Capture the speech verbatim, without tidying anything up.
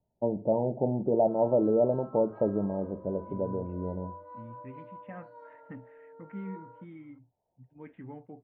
Então, como pela nova lei, ela não pode fazer mais aquela cidadania, né? Isso, a gente tinha o que, o que desmotivou um pouco